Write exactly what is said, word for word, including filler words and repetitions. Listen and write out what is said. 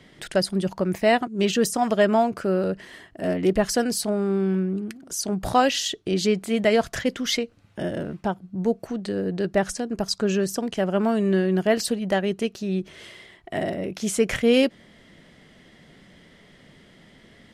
de toute façon dur comme fer, mais je sens vraiment que euh, les personnes sont, sont proches et j'ai été d'ailleurs très touchée euh, par beaucoup de, de personnes parce que je sens qu'il y a vraiment une, une réelle solidarité qui, euh, qui s'est créée.